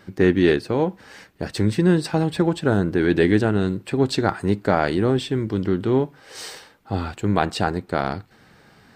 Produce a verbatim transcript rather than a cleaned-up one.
대비해서 야, 증시는 사상 최고치라는데 왜 내 계좌는 최고치가 아닐까 이러신 분들도 아, 좀 많지 않을까.